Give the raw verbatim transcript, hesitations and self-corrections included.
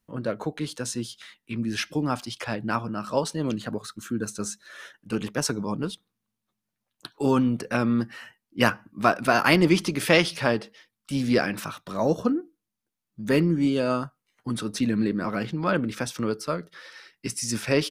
Und da gucke ich, dass ich eben diese Sprunghaftigkeit nach und nach rausnehme und ich habe auch das Gefühl, dass das deutlich besser geworden ist. Und ähm, ja, weil, weil eine wichtige Fähigkeit, die wir einfach brauchen, wenn wir unsere Ziele im Leben erreichen wollen, bin ich fest von überzeugt, ist diese Fähigkeit,